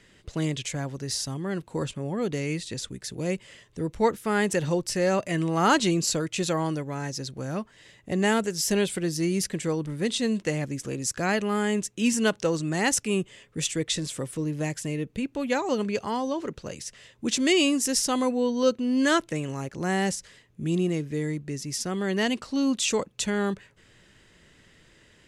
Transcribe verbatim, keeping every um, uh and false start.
plan to travel this summer. And of course, Memorial Day is just weeks away. The report finds that hotel and lodging searches are on the rise as well. And now that the Centers for Disease Control and Prevention, they have these latest guidelines, easing up those masking restrictions for fully vaccinated people, y'all are going to be all over the place, which means this summer will look nothing like last, meaning a very busy summer. And that includes short-term